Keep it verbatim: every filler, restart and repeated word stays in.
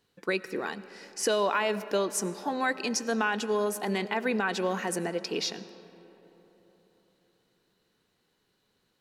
breakthrough on. So I've built some homework into the modules, and then every module has a meditation.